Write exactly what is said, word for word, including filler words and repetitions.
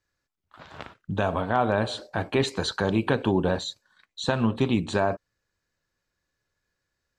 De vegades aquestes caricatures s'han utilitzat